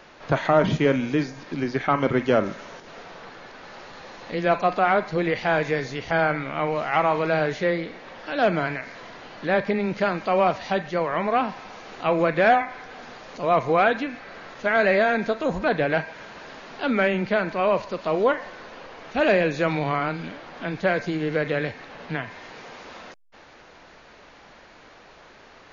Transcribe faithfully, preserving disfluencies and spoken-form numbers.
تحاشيا لزحام الرجال. إذا قطعته لحاجة زحام أو عرض لها شيء لا مانع، لكن إن كان طواف حج أو عمرة أو وداع طواف واجب فعليها أن تطوف بدله. أما إن كان طواف تطوع فلا يلزمها أن تأتي ببدله. نعم.